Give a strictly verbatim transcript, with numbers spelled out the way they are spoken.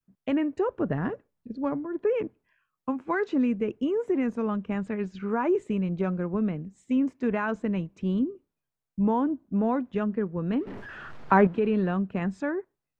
And on top of that, there's one more thing. Unfortunately, the incidence of lung cancer is rising in younger women. Since two thousand eighteen, more, more younger women are getting lung cancer